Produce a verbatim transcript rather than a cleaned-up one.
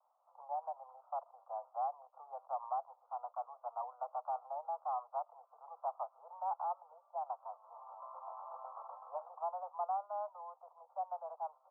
Sinanany amin'ny faritsy Gaza ny tohatra maliny sy fanakalozana olona takalinaina ka amin'izatony izy ireo no tafaverina amin'ny fianakaviana. Ian'ny Vanarez Malala no teknisianina miaraka amin'ny